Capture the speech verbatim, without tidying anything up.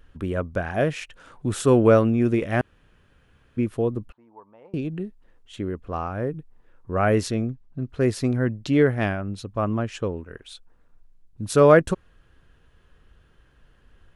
be abashed, who so well knew the answer before the plea were made, she replied, rising and placing her dear hands upon my shoulders. And so I told